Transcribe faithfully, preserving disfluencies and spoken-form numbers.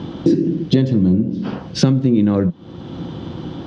Gentlemen, something in our